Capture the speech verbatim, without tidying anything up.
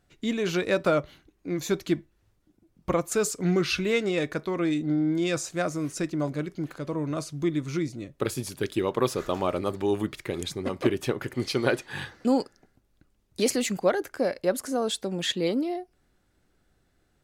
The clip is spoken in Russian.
Или же это все-таки процесс мышления, который не связан с этими алгоритмами, которые у нас были в жизни? Простите, такие вопросы от Тамары. Надо было выпить, конечно, нам перед тем, как начинать. Ну, если очень коротко, я бы сказала, что мышление